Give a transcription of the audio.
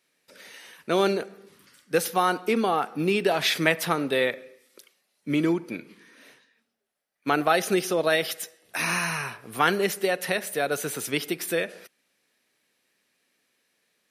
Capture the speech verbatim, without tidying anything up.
Nun, das waren immer niederschmetternde Minuten. Man weiß nicht so recht, ah, wann ist der Test? Ja, das ist das Wichtigste.